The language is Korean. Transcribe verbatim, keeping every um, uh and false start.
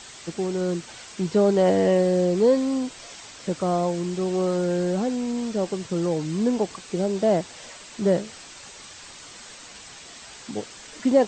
그리고는 이전에는 제가 운동을 한 적은 별로 없는 것 같긴 한데, 네. 뭐, 그냥